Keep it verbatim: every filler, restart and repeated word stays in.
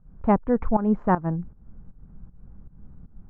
Chapter twenty-seven.